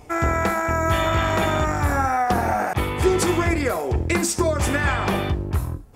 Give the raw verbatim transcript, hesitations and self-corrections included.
Future Radio in stores now.